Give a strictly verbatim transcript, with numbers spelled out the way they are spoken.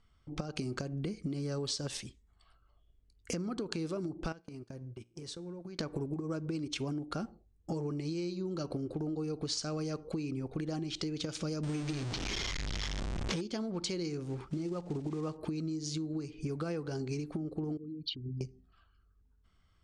paaka enkadde n'eyawo Safi. Emmotoka eva mu paaka enkadde esobola okuyita ku luguudo lwa Ben Kiwanuka olwo ne yeeyunga ku nkulungo y'oku ssaawa ya Queen okuliraana ekitebe kya Fire Brigade. Eyitamu butereevu n'egwa ku luguudo lwa Queen's Way yogayoga ng'eri ku nkulungo y'Ekibuye.